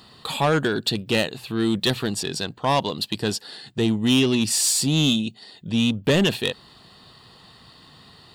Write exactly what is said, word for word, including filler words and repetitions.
harder to get through differences and problems because they really see the benefit.